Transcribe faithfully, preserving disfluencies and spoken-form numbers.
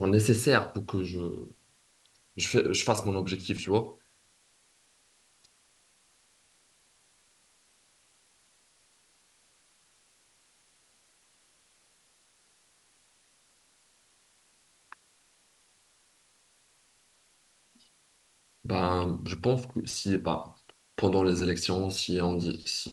sont nécessaires pour que je, je, fais- je fasse mon objectif, tu vois. Ben, je pense que si, ben, pendant les élections, si on dit, si